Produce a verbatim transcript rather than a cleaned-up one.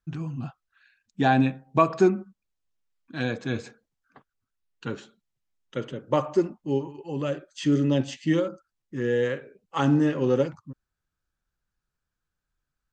De onunla. Yani baktın, evet evet. Tabii. Tabii tabii. Baktın o olay çığırından çıkıyor. Ee, anne olarak